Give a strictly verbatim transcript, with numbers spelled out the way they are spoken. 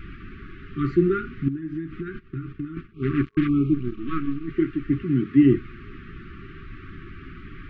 Aslında lezzetler falan etkili olabilir. Var bizim köfte kötü mü? Değil.